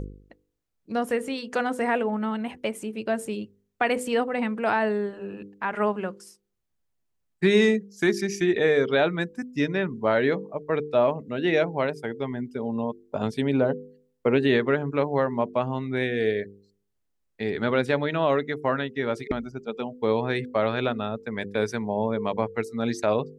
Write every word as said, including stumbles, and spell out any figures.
No sé si conoces alguno en específico así, parecido, por ejemplo, al, a Roblox. Sí, sí, sí, sí, eh, realmente tienen varios apartados. No llegué a jugar exactamente uno tan similar, pero llegué, por ejemplo, a jugar mapas donde eh, me parecía muy innovador que Fortnite, que básicamente se trata de un juego de disparos de la nada, te mete a ese modo de mapas personalizados.